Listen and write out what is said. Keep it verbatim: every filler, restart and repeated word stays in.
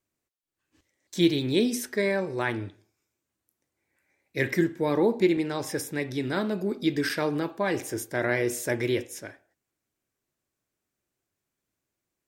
Киренейская лань. Эркюль Пуаро переминался с ноги на ногу и дышал на пальцы, стараясь согреться.